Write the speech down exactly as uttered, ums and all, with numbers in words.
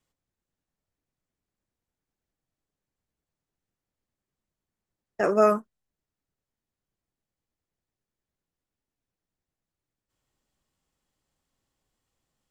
Dạ vâng.